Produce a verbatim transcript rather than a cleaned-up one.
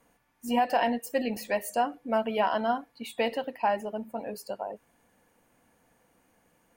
Sie hatte eine Zwillingsschwester, Maria Anna, die spätere Kaiserin von Österreich.